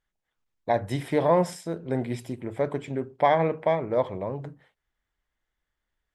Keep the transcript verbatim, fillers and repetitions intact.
La différence linguistique, le fait que tu ne parles pas leur langue,